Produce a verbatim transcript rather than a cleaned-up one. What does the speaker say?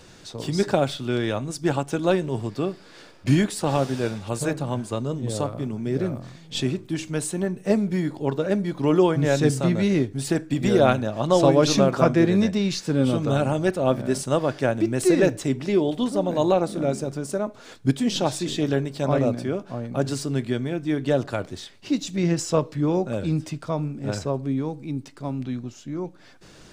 Kimi karşılıyor yalnız? Bir hatırlayın Uhud'u. Büyük sahabilerin, Hazreti Hamza'nın, Musab bin Umeyr'in şehit düşmesinin en büyük, orada en büyük rolü oynayan müsebbibi, insanı. Müsebbibi yani. yani. Ana Savaşın kaderini birine. değiştiren Şu adam. Şu merhamet abidesine yani. bak yani. Bitti. Mesele tebliğ olduğu Tabii. zaman Allah Resulü yani. Aleyhisselatü Vesselam bütün şahsi şeylerini kenara aynen, atıyor. Aynen. Acısını gömüyor, diyor gel kardeşim. Hiçbir hesap yok, evet. intikam hesabı evet. yok, intikam duygusu yok.